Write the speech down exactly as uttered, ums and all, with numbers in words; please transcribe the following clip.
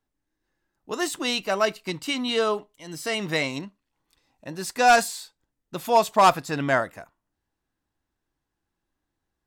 Well, this week I'd like to continue in the same vein and discuss the false prophets in America.